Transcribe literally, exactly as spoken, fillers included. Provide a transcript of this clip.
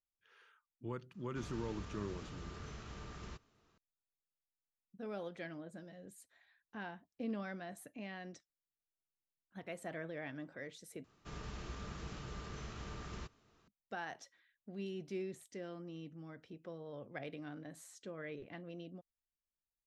What what is the role of journalism in that? The role of journalism is uh, enormous. And like I said earlier, I'm encouraged to see. But we do still need more people writing on this story, and we need more